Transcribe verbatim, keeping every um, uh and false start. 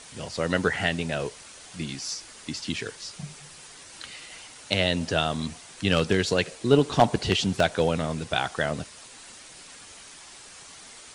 So I remember handing out these these T-shirts, and um, you know, there's like little competitions that go on in the background.